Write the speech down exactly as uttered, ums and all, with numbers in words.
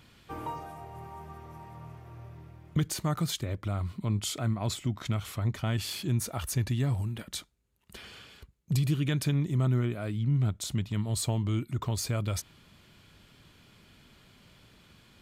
Mit Markus Stäbler und einem Ausflug nach Frankreich ins achtzehnte Jahrhundert. Die Dirigentin Emmanuelle Haïm hat mit ihrem Ensemble Le Concert d'Astrid